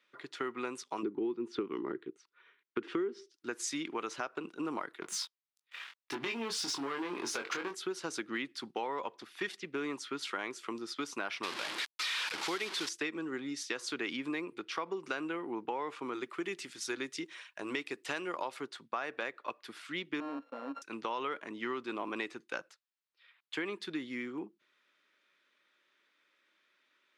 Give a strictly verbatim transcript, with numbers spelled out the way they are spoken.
market turbulence on the gold and silver markets. But first, let's see what has happened in the markets. The big news this morning is that Credit Suisse has agreed to borrow up to fifty billion Swiss francs from the Swiss National Bank. According to a statement released yesterday evening, the troubled lender will borrow from a liquidity facility and make a tender offer to buy back up to three billion francs in dollar and euro denominated debt. Turning to the E U,